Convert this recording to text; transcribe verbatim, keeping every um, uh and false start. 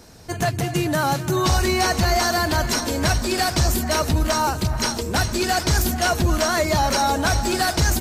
तकदी ना तू ओरिया जा यारा नाचती ना तेरा चस्का पूरा ना तेरा चस्का पूरा यारा ना तेरा